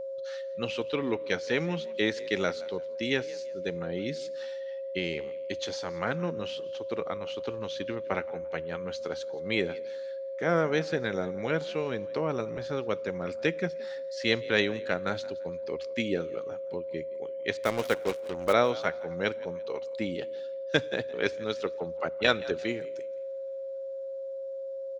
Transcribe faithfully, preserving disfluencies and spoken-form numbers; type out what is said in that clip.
Nosotros lo que hacemos es que las tortillas de maíz em, hechas a mano, nosotros, a nosotros nos sirve para acompañar nuestras comidas. Cada vez en el almuerzo, en todas las mesas guatemaltecas, siempre hay un canasto con tortillas, ¿verdad? Porque co- estamos acostumbrados a comer con tortilla. Es nuestro acompañante, fíjate.